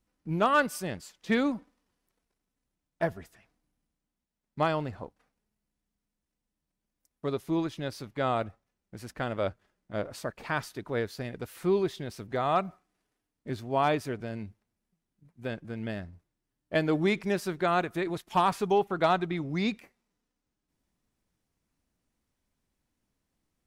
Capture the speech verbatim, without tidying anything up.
nonsense to everything. My only hope. For the foolishness of God, this is kind of a, a sarcastic way of saying it, the foolishness of God is wiser than, than, than men. And the weakness of God, if it was possible for God to be weak,